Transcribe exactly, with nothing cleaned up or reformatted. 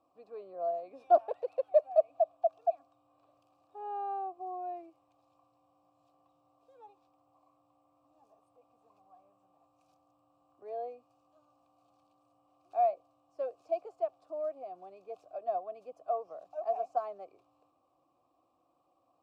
between your legs. Yeah. Buddy. Come here. Oh, boy. Come here, buddy. Yeah, that stick is in the way, isn't it? Really? Uh-huh. All right. So take a step toward him when he gets, no, when he gets over, okay. As a sign that you,